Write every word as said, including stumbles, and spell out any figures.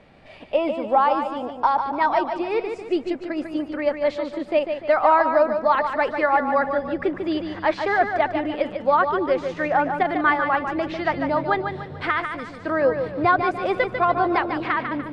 is rising up. Now, I did speak to Precinct three officials who say there are roadblocks right here on Moorfield. You can see a sheriff deputy is blocking this street on Seven Mile Line to make sure that no one passes through. Now, this is a problem that we have been